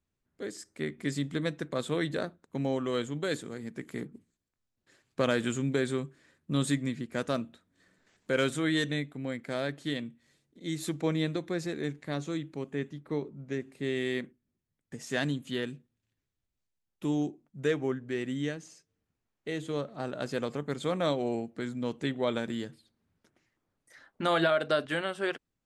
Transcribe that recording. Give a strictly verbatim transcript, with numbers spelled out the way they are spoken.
Pues que, que simplemente pasó y ya, como lo es un beso. Hay gente que para ellos un beso no significa tanto. Pero eso viene como de cada quien. Y suponiendo pues el, el caso hipotético de que te sean infiel, ¿tú devolverías eso a- hacia la otra persona o pues no te igualarías? No, la verdad, yo no soy